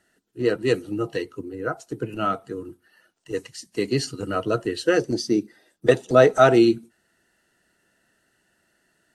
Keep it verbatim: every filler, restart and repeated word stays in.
vien, viena noteikumi ir apstiprināti un tie tiks, tiek izsludināti Latvijas vēstnesī, bet lai arī